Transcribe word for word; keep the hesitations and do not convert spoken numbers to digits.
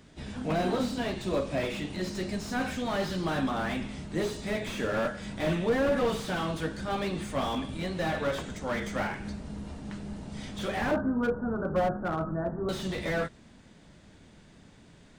when I'm listening to a patient is to conceptualize in my mind this picture and where those sounds are coming from in that respiratory tract. So as you listen to the breath sounds and as you listen to air,